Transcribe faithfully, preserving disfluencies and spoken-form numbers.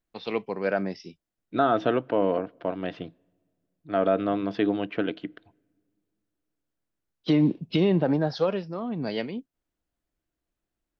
o solo por ver a Messi. No, solo por, por Messi. La verdad no, no sigo mucho el equipo. ¿Quién- Tienen también a Suárez, ¿no? En Miami.